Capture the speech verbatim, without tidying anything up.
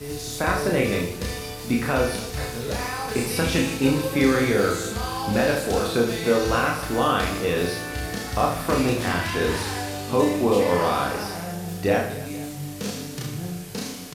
It's fascinating because it's such an inferior metaphor. So the last line is, up from the ashes, hope will arise, death